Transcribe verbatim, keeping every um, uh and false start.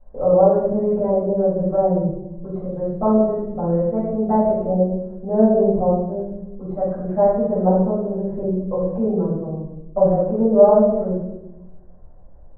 or voluntary ganglia of the brain, which has responded by reflecting back again nerve impulses which have contracted the muscles of the feet or skin muscle, or have given rise to a